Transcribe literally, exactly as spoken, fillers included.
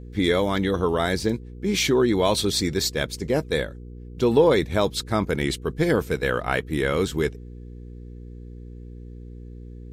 P O on your horizon? Be sure you also see the steps to get there. Deloitte helps companies prepare for their I P Os with